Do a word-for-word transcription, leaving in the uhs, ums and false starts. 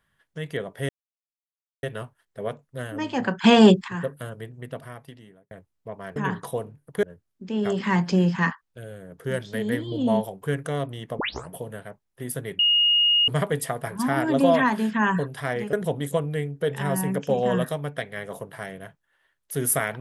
ไม่เกี่ยวกับเพศเนาะแต่ว่าอ่าไม่เกี่ยวกับเพศค่ะมิตรอ่ามิตรมิตรภาพที่ดีแล้วกันประมาณหนึ่งคค่ะนเพื่อนดีครับค่ะดีค่ะเออเพื่อนโอเคในในมุมมองของเพื่อนก็มีประมาณสามคนนะครับที่สนิทมากเป็นชาวต่างอ๋อชาติแล้วก็ดีค่ะดีค่ะคนไทยดีเพื่อนผมมีคนหนึ่งเป็นโอชาวสิงคเคโปร์แล้วก็ค่ะมาแต่งงานกับคนไทยนะสื่อสาร